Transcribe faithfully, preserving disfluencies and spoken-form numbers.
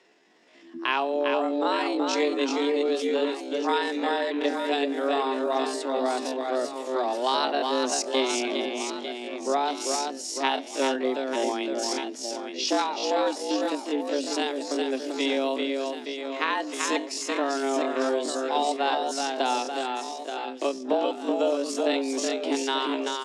I will remind you that he was the primary defender on Russell Westbrook for a lot of this game. Russ had thirty points, shot worse than fifty percent from the field, had six turnovers, all that stuff. But both of those things cannot